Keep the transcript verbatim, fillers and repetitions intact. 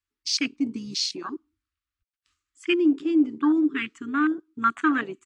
şekli değişiyor. Senin kendi doğum haritana natal haritana